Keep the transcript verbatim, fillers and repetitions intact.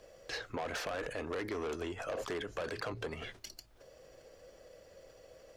modified and regularly updated by the company.